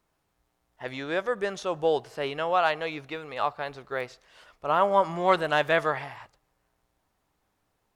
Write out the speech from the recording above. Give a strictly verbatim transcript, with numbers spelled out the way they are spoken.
Have you ever been so bold to say, you know what, I know you've given me all kinds of grace, but I want more than I've ever had.